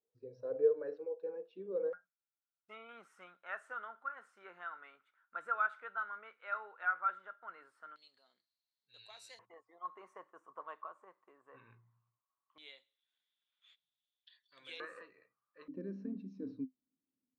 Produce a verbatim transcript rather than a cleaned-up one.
Quem sabe é mais uma alternativa, né? Sim, sim. Essa eu não conhecia realmente. Mas eu acho que o edamame é, o, é a vagem japonesa, se eu não me engano. Hum. Eu quase certeza. Eu não tenho certeza, eu também quase certeza. Hum. Que é. Ah, mas é, é interessante esse assunto.